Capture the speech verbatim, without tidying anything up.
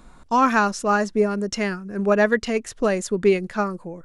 Our house lies beyond the town, and whatever takes place will be in Concord.